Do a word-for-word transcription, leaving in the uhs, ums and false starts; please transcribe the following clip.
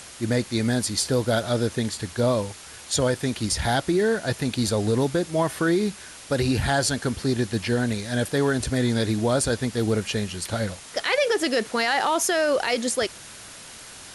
you make the amends, he's still got other things to go. So I think he's happier. I think he's a little bit more free, but he hasn't completed the journey. And if they were intimating that he was, I think they would have changed his title. I think that's a good point. I also, I just like...